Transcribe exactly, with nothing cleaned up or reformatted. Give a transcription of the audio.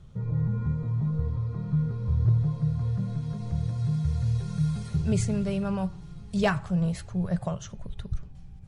Mislim da imamo jako nisku ekološku kulturu.